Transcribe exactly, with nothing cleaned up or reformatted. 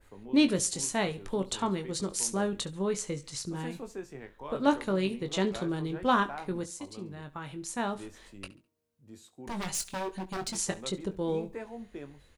Needless to say, poor Tommy was not slow to voice his dismay. But luckily, the gentleman in black, who was sitting there by himself, came to the rescue and intercepted the ball.